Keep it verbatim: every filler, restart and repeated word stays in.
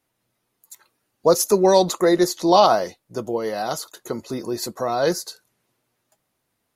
"What's the world's greatest lie?" the boy asked, completely surprised.